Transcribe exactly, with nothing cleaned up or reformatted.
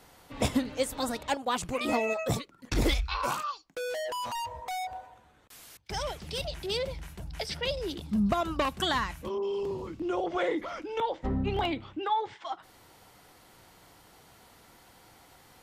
It smells like unwashed booty hole. Go, get it, dude. It's crazy. Bumbleclat. Oh, no way. No fucking way. No fu-